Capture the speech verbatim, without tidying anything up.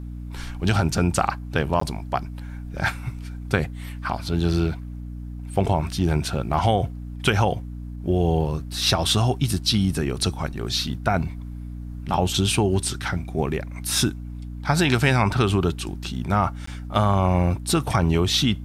我就很挣扎，对，不知道怎么办，对，好，这就是疯狂计程车。然后最后，我小时候一直记忆着有这款游戏，但老实说，我只看过两次。它是一个非常特殊的主题。那呃，这款游戏